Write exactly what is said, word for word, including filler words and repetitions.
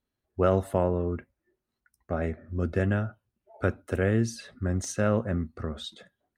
well followed by Modena, Patrese, Mansell and Prost.